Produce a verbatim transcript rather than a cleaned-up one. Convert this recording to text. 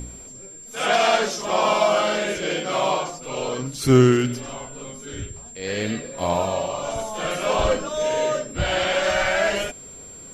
Zerstreute Nacht und Süd, im Osten und im Westen.